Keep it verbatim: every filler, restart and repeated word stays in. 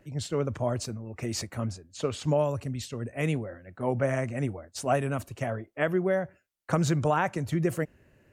You can store the parts in the little case it comes in. It's so small, it can be stored anywhere, in a go bag, anywhere. It's light enough to carry everywhere. Comes in black and two different